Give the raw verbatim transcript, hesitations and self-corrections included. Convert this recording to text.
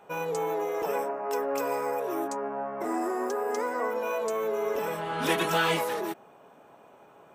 Living life